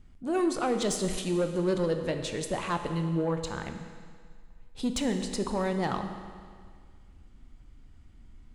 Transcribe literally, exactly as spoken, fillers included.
Those are just a few of the little adventures that happen in wartime. He turned to Coronel.